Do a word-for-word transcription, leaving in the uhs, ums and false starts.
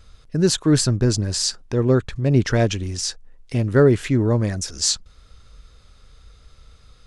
In this gruesome business there lurked many tragedies and very few romances.